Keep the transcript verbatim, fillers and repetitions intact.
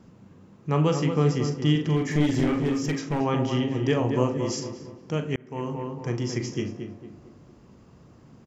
Number sequence is T two three zero eight six four one G and date of birth is third April twenty sixteen.